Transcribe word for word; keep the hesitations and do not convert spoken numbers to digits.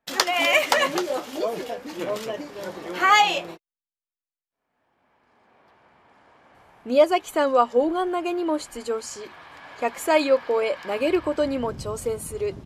はい。宮崎さんは砲丸投げにも出場し、ひゃくさいを超え投げることにも挑戦する